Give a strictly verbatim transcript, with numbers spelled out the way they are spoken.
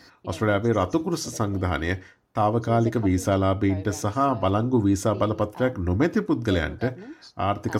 ඔස්ට්‍රේලියාවේ රතුකුරුස සංවිධානය තාවකාලික වීසාලාභීන්ට සහ බලංගු වීසා බලපත්‍රයක් නොමැති පුද්ගලයන්ට ආර්ථික